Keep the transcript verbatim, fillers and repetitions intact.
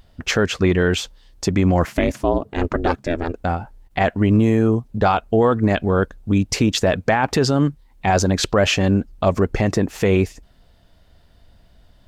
church leaders to be more faithful and productive. And uh, at renew dot org network, we teach that baptism as an expression of repentant faith